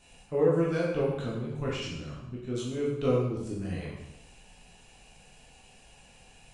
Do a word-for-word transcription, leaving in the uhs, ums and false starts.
However, that don't come in question now, because we have done with the name.